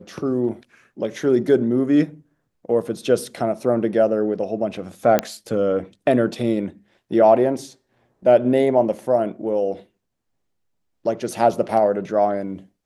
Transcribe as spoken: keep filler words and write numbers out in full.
true, like truly good movie, or if it's just kind of thrown together with a whole bunch of effects to entertain the audience, that name on the front will like just has the power to draw in